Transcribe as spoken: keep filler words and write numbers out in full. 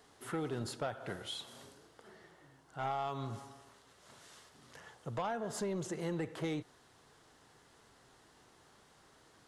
fruit inspectors. Um, the Bible seems to indicate